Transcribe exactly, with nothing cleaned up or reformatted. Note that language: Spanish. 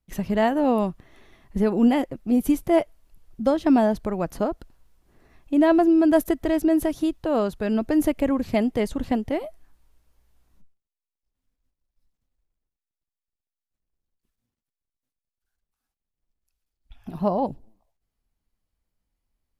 exagerado. O sea, una, me hiciste dos llamadas por WhatsApp y nada más me mandaste tres mensajitos, pero no pensé que era urgente. ¿Es urgente? Oh,